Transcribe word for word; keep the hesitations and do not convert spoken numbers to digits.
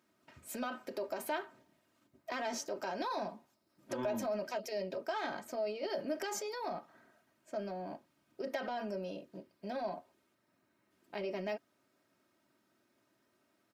スマップとかさ、嵐とかのとか、うん、そのカトゥーンとかそういう昔のその歌番組のあれがな